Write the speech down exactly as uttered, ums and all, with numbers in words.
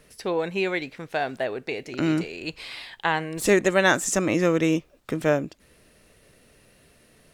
tour, and he already confirmed there would be a D V D. Mm. And so they've announced something he's already confirmed.